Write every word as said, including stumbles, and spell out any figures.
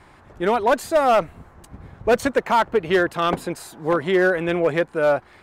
You know what, let's, uh, let's hit the cockpit here, Tom, since we're here, and then we'll hit the,